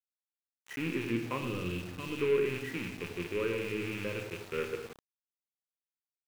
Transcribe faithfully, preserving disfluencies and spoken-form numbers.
She is the Honorary Commodore-in-Chief of the Royal Navy Medical Service.